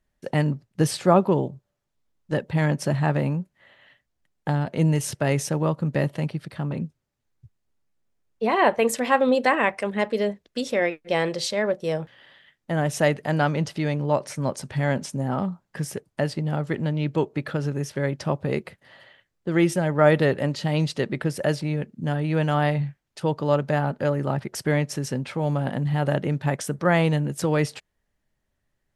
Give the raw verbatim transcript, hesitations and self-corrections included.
and the struggle that parents are having uh, in this space. So welcome, Beth. Thank you for coming. Yeah, thanks for having me back. I'm happy to be here again to share with you. And I say, and I'm interviewing lots and lots of parents now because, as you know, I've written a new book because of this very topic. The reason I wrote it and changed it, because as you know, you and I talk a lot about early life experiences and trauma and how that impacts the brain. And it's always